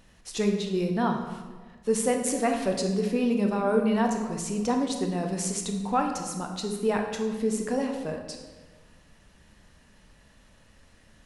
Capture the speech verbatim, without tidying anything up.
Strangely enough, the sense of effort and the feeling of our own inadequacy damage the nervous system quite as much as the actual physical effort.